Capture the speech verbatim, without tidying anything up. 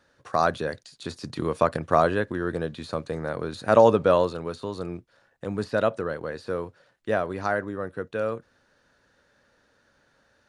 project just to do a fucking project. We were gonna do something that was had all the bells and whistles and and was set up the right way. So yeah, we hired We Run Crypto.